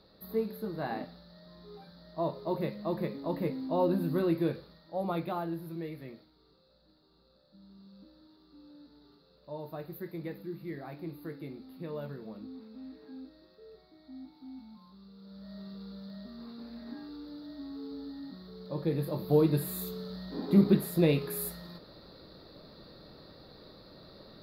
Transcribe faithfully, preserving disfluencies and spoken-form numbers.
thinks of that? Oh, okay, okay, okay. Oh, this is really good. Oh my god, this is amazing. Oh, if I can freaking get through here, I can freaking kill everyone. Okay, just avoid the stupid snakes.